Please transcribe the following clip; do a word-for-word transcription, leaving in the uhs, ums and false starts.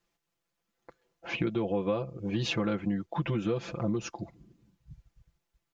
Fiodorova vit sur l'avenue Koutouzoff à Moscou.